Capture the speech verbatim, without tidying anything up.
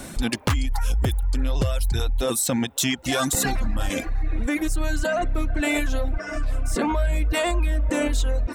на репит, ведь ты поняла, что я тот самый тип Young Sigma. Двигай свой зад поближе, все мои деньги дышат.